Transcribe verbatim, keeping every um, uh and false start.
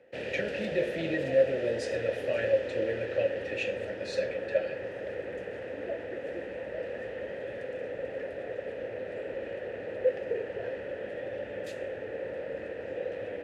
Turkey defeated Netherlands in the final to win the competition for the second time.